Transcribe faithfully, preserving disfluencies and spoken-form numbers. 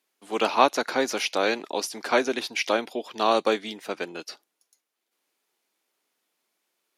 wurde harter Kaiserstein aus dem Kaiserlichen Steinbruch nahe bei Wien verwendet.